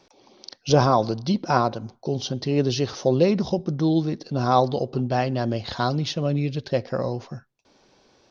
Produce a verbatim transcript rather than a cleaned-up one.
Ze haalde diep adem, concentreerde zich volledig op het doelwit en haalde op een bijna mechanische manier de trekker over.